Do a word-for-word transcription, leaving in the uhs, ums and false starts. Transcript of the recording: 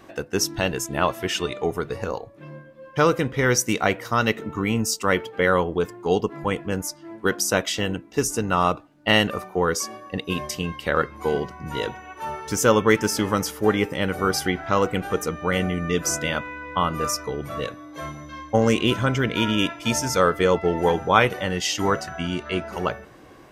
that this pen is now officially over the hill. Pelican pairs the iconic green-striped barrel with gold appointments, grip section, piston knob, and, of course, an eighteen karat gold nib. To celebrate the Souverain's fortieth anniversary, Pelican puts a brand new nib stamp on this gold nib. Only eight hundred eighty-eight pieces are available worldwide and is sure to be a collector.